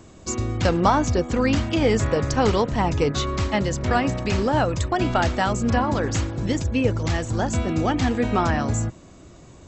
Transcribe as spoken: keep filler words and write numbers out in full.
The Mazda three is the total package and is priced below twenty-five thousand dollars. This vehicle has less than one hundred miles.